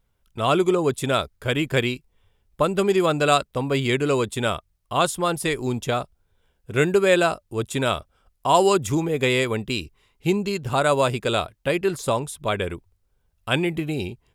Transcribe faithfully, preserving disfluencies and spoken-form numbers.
నాలుగులో వచ్చిన ఖరీ ఖరీ, పంతొమ్మిది వందల తొంభై ఏడులో వచ్చిన ఆస్మాన్ సే ఊంచా, రెండువేల వచ్చిన ఆవో ఝూమే గయే వంటి హిందీ ధారావాహికల టైటిల్ సాంగ్స్ పాడారు. అన్నింటినీ